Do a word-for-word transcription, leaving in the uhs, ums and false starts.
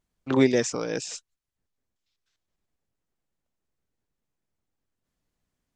Will, eso es.